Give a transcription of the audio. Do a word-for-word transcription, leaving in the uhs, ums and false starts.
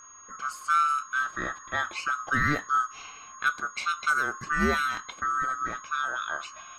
to see if it actually creates a particular plant for your cows.